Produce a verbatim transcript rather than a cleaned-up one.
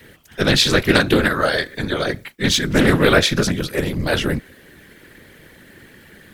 And then she's like, you're not doing it right. And you're like, and she, then you realize she doesn't use any measuring